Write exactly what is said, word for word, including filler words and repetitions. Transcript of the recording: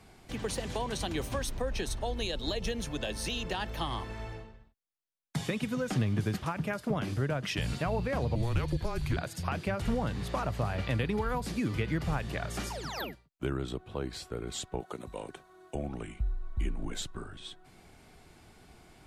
fifty percent bonus on your first purchase only at legends with a Z dot com. Thank you for listening to this Podcast One production. Now available on Apple Podcasts, Podcast One, Spotify, and anywhere else you get your podcasts. There is a place that is spoken about only in whispers.